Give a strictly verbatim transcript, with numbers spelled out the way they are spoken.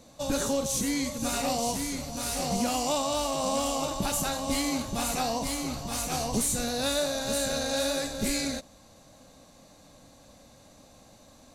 به خورشید مرا یار پسندید مرا حسین